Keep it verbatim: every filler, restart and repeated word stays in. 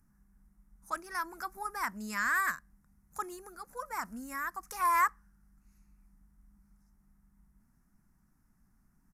คนที่แล้วมึงก็พูดแบบเนี้ยคนนี้มึงก็พูดแบบเนี้ยก๊อบแก๊บ